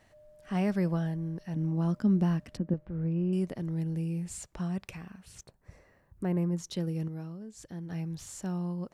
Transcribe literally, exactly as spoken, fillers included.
Hi everyone, and welcome back to the Breathe and Release podcast. My name is Jillian Rose, and I am so